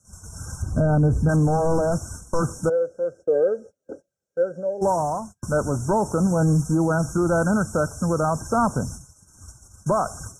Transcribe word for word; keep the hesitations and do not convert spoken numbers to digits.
And it's been more or less first there, first served. There's no law that was broken when you went through that intersection without stopping. But